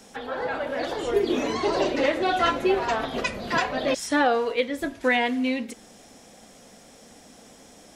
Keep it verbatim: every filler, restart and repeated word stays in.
There's no tortilla. So it is a brand new day.